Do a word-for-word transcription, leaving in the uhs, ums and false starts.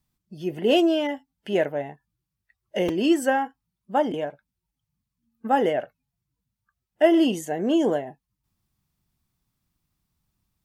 Явление первое. Элиза, Валер. Валер. Элиза, милая,